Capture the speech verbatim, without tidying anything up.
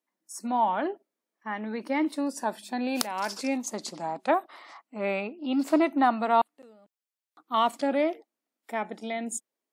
small, and we can choose sufficiently large and such that uh, a infinite number of terms after a capital N